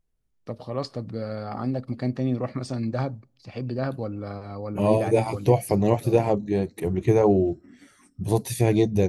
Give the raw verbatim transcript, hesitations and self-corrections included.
طب خلاص، طب آه، عندك مكان تاني نروح مثلا دهب؟ تحب دهب ولا ولا بعيد اه عليك دهب ولا ايه تحفة، أنا بالظبط رحت ولا؟ دهب ج- قبل كده وانبسطت فيها جدا.